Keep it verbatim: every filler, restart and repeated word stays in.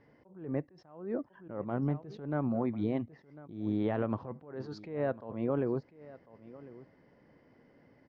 Le metes audio, normalmente suena muy bien y a lo mejor por eso es que a tu amigo le gusta.